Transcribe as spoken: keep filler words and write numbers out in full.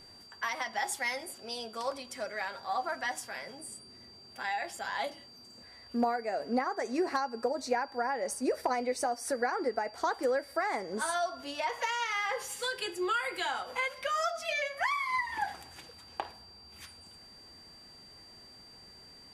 I have best friends. Me and Goldie tote around all of our best friends by our side. Margot, now that you have a Golgi apparatus, you find yourself surrounded by popular friends. Oh, B F Fs! Look, it's Margot! And Golgi!